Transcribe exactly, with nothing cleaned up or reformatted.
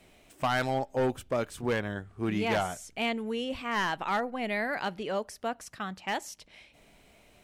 final Oaks Bucks winner. Who do you yes, got? Yes, and we have our winner of the Oaks Bucks contest